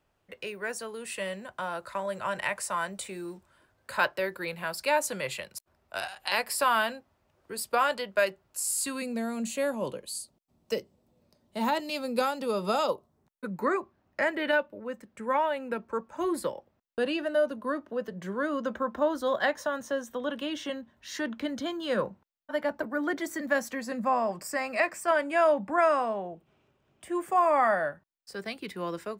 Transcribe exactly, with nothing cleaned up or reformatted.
a resolution uh, calling on Exxon to cut their greenhouse gas emissions. Uh, Exxon responded by suing their own shareholders. That it hadn't even gone to a vote. The group ended up withdrawing the proposal. But even though the group withdrew the proposal, Exxon says the litigation should continue. They got the religious investors involved saying, Exxon, yo, bro, too far. So thank you to all the folks